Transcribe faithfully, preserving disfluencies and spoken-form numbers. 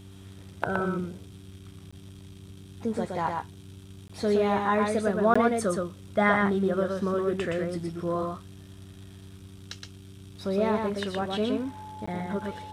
um, things like that. So yeah, I already said what I wanted, so that and maybe other smaller trades would be cool. So yeah, thanks for watching, and hope